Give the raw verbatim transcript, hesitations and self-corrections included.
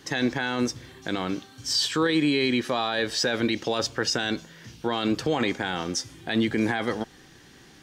ten pounds, and on straight E eighty-five, seventy plus percent, run twenty pounds, and you can have it